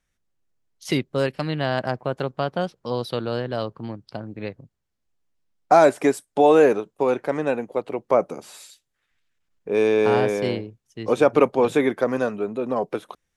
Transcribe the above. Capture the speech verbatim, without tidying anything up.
Sí, poder caminar a cuatro patas o solo de lado como un cangrejo. Ah, es que es poder, poder caminar en cuatro patas. Ah, Eh, sí, sí, o sí, sea, sí, pero puedo claro. seguir caminando en dos. No, pues